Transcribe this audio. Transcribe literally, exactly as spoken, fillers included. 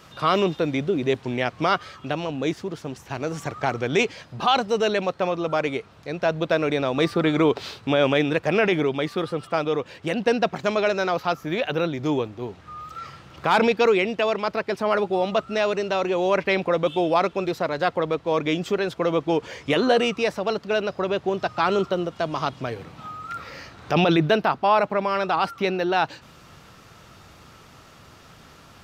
ಕಾನೂನು ತಂದಿದ್ದು ಇದೇ ಪುಣ್ಯಾತ್ಮ ನಮ್ಮ ಮೈಸೂರು ಸಂಸ್ಥಾನದ ಸರ್ಕಾರದಲ್ಲಿ. ಭಾರತದಲ್ಲೇ ಮೊತ್ತ ಮೊದಲ ಬಾರಿಗೆ ಎಂಥ ಅದ್ಭುತ ನೋಡಿ. ನಾವು ಮೈಸೂರಿಗರು ಮ ಅಂದರೆ ಕನ್ನಡಿಗರು ಮೈಸೂರು ಸಂಸ್ಥಾನದವರು ಎಂತೆಂಥ ಪ್ರಥಮಗಳನ್ನು ನಾವು ಸಾಧಿಸಿದ್ವಿ, ಅದರಲ್ಲಿ ಇದು ಒಂದು. ಕಾರ್ಮಿಕರು ಎಂಟು ಅವರ್ ಮಾತ್ರ ಕೆಲಸ ಮಾಡಬೇಕು, ಒಂಬತ್ತನೇ ಅವರಿಂದ ಅವ್ರಿಗೆ ಓವರ್ ಟೈಮ್ ಕೊಡಬೇಕು, ವಾರಕ್ಕೊಂದು ದಿವಸ ರಜಾ ಕೊಡಬೇಕು, ಅವ್ರಿಗೆ ಇನ್ಶೂರೆನ್ಸ್ ಕೊಡಬೇಕು, ಎಲ್ಲ ರೀತಿಯ ಸವಲತ್ತುಗಳನ್ನು ಕೊಡಬೇಕು ಅಂತ ಕಾನೂನು ತಂದಂಥ ಮಹಾತ್ಮ ಇವರು. ತಮ್ಮಲ್ಲಿದ್ದಂಥ ಅಪಾರ ಪ್ರಮಾಣದ ಆಸ್ತಿಯನ್ನೆಲ್ಲ